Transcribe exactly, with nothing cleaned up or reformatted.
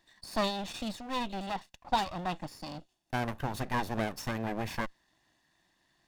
So she's really left quite a legacy. And of course it goes without saying we wish her